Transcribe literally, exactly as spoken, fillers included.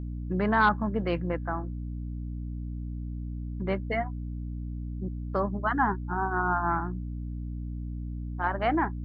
बिना आंखों के देख लेता हूँ। देखते हैं। तो हुआ ना। हाँ। हार गए ना।